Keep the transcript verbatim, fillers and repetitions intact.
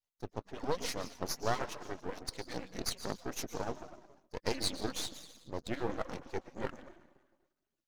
The population has large immigrant communities from Portugal, the Azores, Madeira and Cape Verde.